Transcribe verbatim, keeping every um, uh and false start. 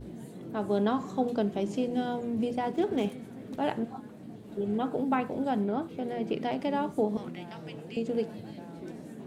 Và vừa nó không cần phải xin visa trước này, với lại nó cũng bay cũng gần nữa, cho nên chị thấy cái đó phù hợp để cho mình đi du lịch.